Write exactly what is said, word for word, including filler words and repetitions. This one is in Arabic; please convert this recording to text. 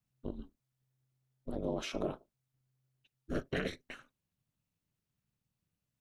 ده جوه الشجرة.